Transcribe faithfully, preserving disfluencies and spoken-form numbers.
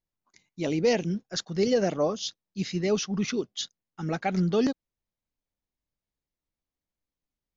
I a l'hivern, escudella d'arròs i fideus gruixuts, amb la carn d'olla.